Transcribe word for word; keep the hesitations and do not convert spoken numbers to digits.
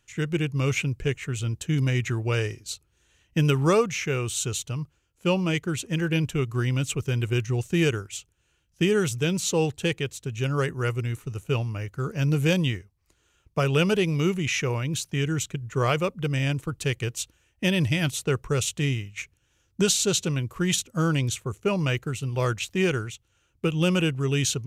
distributed motion pictures in two major ways. In the roadshow system, filmmakers entered into agreements with individual theaters. Theaters then sold tickets to generate revenue for the filmmaker and the venue. By limiting movie showings, theaters could drive up demand for tickets and enhance their prestige. This system increased earnings for filmmakers in large theaters, but limited release of